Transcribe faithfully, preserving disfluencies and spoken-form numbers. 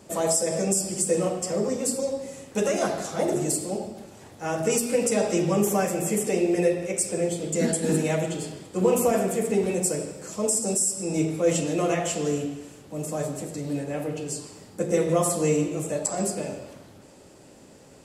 Five seconds because they're not terribly useful, but they are kind of useful. Uh, these print out the one, five, and fifteen minute exponentially down smoothing averages. The one, five, and fifteen minutes are constants in the equation. They're not actually one, five, and fifteen minute averages, but they're roughly of that time span.